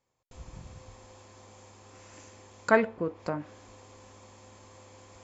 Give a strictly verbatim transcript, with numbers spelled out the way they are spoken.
калькутта